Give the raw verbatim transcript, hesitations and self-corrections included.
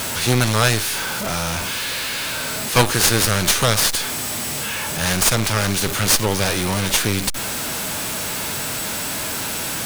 Human life uh, focuses on trust, and sometimes the principle that you want to treat